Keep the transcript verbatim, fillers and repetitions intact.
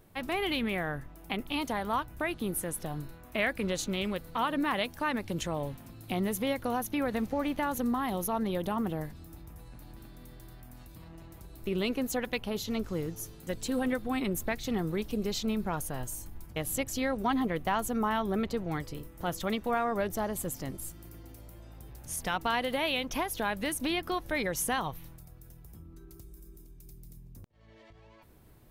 a vanity mirror, an anti-lock braking system, air conditioning with automatic climate control, and this vehicle has fewer than forty thousand miles on the odometer. The Lincoln certification includes the two hundred point inspection and reconditioning process, a six-year, one hundred thousand mile limited warranty, plus twenty-four hour roadside assistance. Stop by today and test drive this vehicle for yourself.